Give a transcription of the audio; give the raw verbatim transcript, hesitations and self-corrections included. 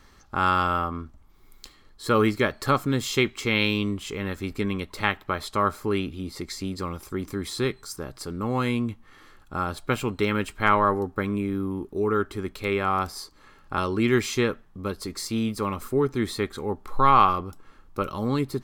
Um, so he's got toughness, shape change, and if he's getting attacked by Starfleet, he succeeds on a three through six. That's annoying. Uh, special damage power will bring you order to the chaos. Uh, leadership, but succeeds on a four through six, or prob, but only to